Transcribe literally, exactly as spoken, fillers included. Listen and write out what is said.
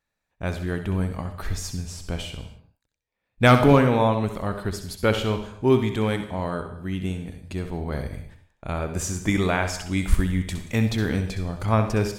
as we are doing our Christmas special. Now, going along with our Christmas special, we'll be doing our reading giveaway. Uh, this is the last week for you to enter into our contest.